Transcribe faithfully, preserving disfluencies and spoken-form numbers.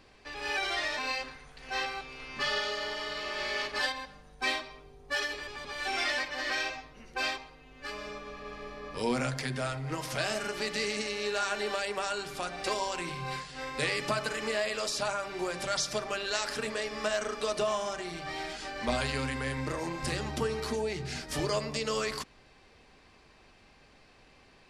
Ora che danno fervidi l'anima ai malfattori, dei padri miei lo sangue trasformo in lacrime e immergo d'ori. Ma io rimembro un tempo in cui furon di noi